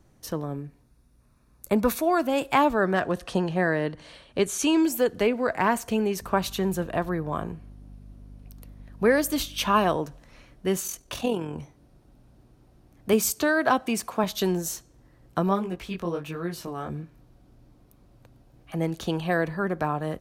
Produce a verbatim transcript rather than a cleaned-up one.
Jerusalem. And before they ever met with King Herod, it seems that they were asking these questions of everyone. Where is this child, this king? They stirred up these questions among the people of Jerusalem. And then King Herod heard about it,